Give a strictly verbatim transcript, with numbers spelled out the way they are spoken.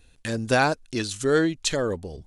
And that is very terrible.